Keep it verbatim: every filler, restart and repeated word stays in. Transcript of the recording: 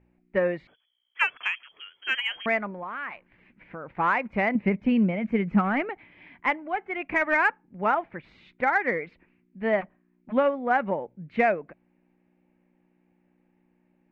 those ran them live for five, ten, fifteen minutes at a time. And what did it cover up? Well, for starters, the low-level joke